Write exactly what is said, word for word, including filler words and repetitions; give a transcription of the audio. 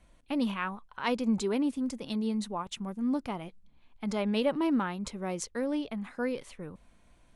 Anyhow, I didn't do anything to the Indians' watch more than look at it, and I made up my mind to rise early and hurry it through.